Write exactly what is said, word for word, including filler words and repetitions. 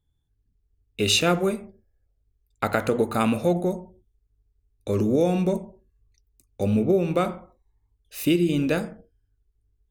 eshabwe, akatogo ka muhogo, oruwombo, omubumba, firinda